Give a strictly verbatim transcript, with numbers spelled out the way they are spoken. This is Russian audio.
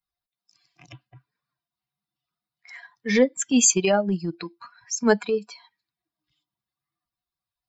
женские сериалы ютуб смотреть